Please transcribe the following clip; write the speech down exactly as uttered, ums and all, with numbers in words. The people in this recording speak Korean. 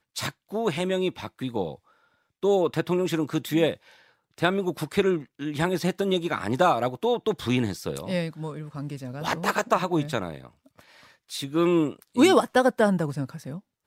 자꾸 해명이 바뀌고 또 대통령실은 그 뒤에 대한민국 국회를 향해서 했던 얘기가 아니다라고 또, 또 부인했어요. 예, 뭐 일부 관계자가 왔다 갔다 하고 네. 있잖아요. 지금 왜 이... 왔다 갔다 한다고 생각하세요?